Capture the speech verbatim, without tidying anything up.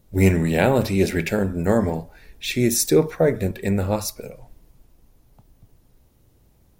When reality is returned to normal, she is still pregnant in the hospital.